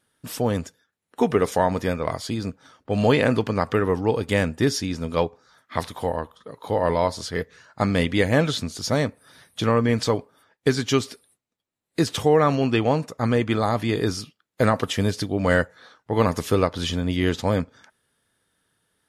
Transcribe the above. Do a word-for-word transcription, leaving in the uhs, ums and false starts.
find good bit of form at the end of last season, but might end up in that bit of a rut again this season and go, have to cut our, cut our losses here. And maybe a Henderson's the same. Do you know what I mean? So is it just, is Thuram one they want? And maybe Lavia is an opportunistic one where we're going to have to fill that position in a year's time.